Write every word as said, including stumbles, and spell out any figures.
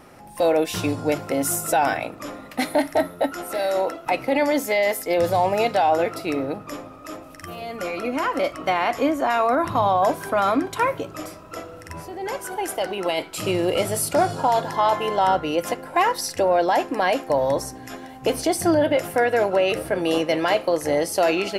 photo shoot with this sign. So I couldn't resist. It was only a dollar too. And there you have it. That is our haul from Target. So the next place that we went to is a store called Hobby Lobby. It's a craft store like Michael's. It's just a little bit further away from me than Michael's is, so I usually